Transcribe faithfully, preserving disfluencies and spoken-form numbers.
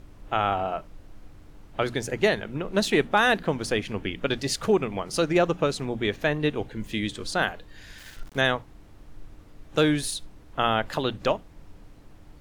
uh, I was going to say, again, not necessarily a bad conversational beat, but a discordant one. So the other person will be offended or confused or sad. Now, those uh, colored dots